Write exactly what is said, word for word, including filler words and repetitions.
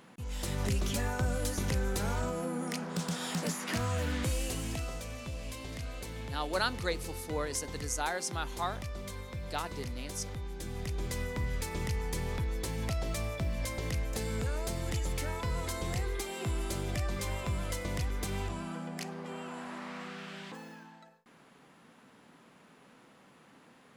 Now, what I'm grateful for is that the desires of my heart, God didn't answer.